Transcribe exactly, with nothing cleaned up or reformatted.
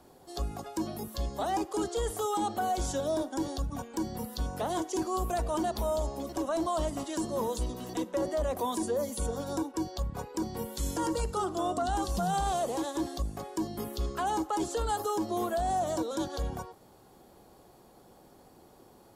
Vai curtir sua paixão. Cartigo precoce é pouco, tu vai morrer de desgosto. Em Pedreira é Conceição, sabe como Bavária, apaixonado por ela.